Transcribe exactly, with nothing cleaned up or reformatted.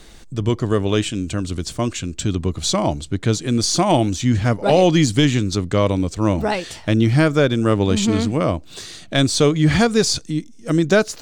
the book of Revelation in terms of its function to the book of Psalms, because in the Psalms you have right. all these visions of God on the throne, right? And you have that in Revelation mm-hmm. as well. And so you have this, I mean, that's